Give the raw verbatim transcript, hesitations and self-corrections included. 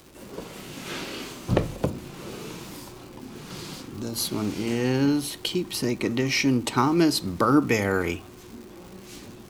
This one is Keepsake Edition Thomas Burberry.